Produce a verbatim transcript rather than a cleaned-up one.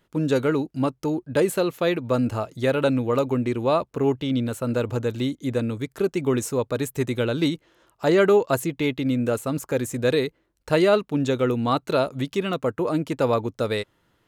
ಪುಂಜಗಳು ಮತ್ತು ಡೈಸಲ್ಫೈಡ್ ಬಂಧ ಎರಡನ್ನು ಒಳಗೊಂಡಿರುವ ಪ್ರೋಟೀನಿನ ಸಂದರ್ಭದಲ್ಲಿ ಇದನ್ನು ವಿಕೃತಿಗೊಳಿಸುವ ಪರಿಸ್ಥಿತಿಗಳಲ್ಲಿ ಅಯಡೊಅಸಿಟೇಟಿನಿಂದ ಸಂಸ್ಕರಿಸಿದರೆ ಥಯಾಲ್ ಪುಂಜಗಳು ಮಾತ್ರ ವಿಕಿರಣಪಟು ಅಂಕಿತವಾಗುತ್ತವೆ.